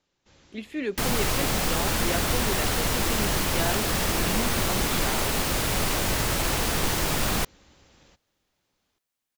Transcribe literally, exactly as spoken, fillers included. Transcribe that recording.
Il fut le premier président et a fondé la Société musicale Mont-Saint-Charles.